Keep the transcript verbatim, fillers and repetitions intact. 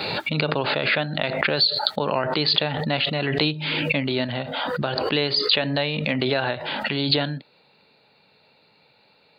इनका profession actress और artist है। नेशनैलिटी इंडियन है। बर्थ प्लेस चेन्नई इंडिया है। रिलीजन